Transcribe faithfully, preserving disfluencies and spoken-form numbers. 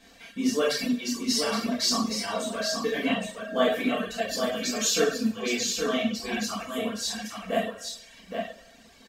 These licks can easily sound like something else, but something again, like the other types, like there's certain ways, certain ways on chords that that